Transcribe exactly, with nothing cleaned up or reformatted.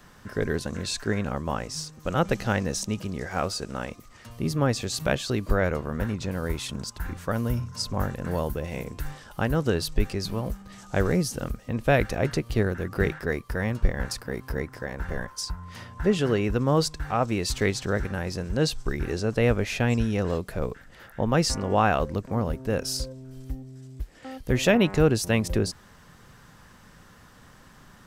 critters on your screen are mice, but not the kind that sneak into your house at night. These mice are specially bred over many generations to be friendly, smart, and well behaved. I know this because, well, I raised them. In fact, I took care of their great-great-grandparents' great-great-grandparents. Visually, the most obvious traits to recognize in this breed is that they have a shiny yellow coat, while mice in the wild look more like this. Their shiny coat is thanks to a